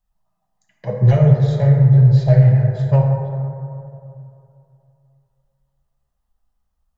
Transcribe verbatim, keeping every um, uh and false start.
But none of the sounds inside had stopped.